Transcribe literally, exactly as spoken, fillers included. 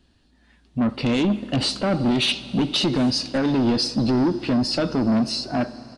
Mackay established Michigan's earliest European settlements at